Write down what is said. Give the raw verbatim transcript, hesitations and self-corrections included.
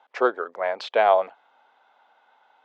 Trigger glanced down.